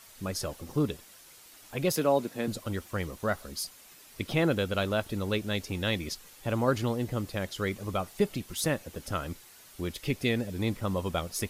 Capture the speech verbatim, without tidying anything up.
myself included. I guess it all depends on your frame of reference. The Canada that I left in the late nineteen nineties had a marginal income tax rate of about fifty percent at the time, which kicked in at an income of about sixty